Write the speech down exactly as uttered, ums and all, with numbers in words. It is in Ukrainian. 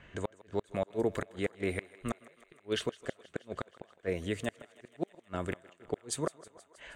двадцять восьмого туру прем'єр-ліги. На вийшли з Каштину Карпати. Їхня навряд чи когось вразила.